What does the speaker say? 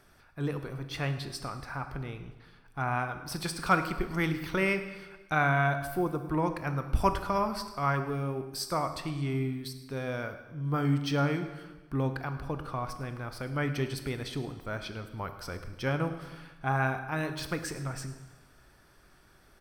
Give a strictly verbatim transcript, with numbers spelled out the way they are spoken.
a little bit of a change that's starting to happening. Um, so just to kind of keep it really clear, uh, for the blog and the podcast, I will start to use the Mojo blog and podcast name now. So Mojo just being a shortened version of Mike's Open Journal, uh, and it just makes it a nice and